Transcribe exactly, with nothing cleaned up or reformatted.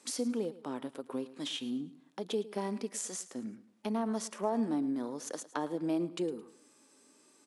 simply a part of a great machine, a gigantic system, and I must run my mills as other men do.